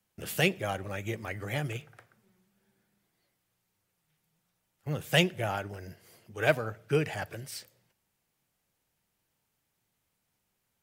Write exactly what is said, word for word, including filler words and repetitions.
I'm going to thank God when I get my Grammy. I'm going to thank God when whatever good happens.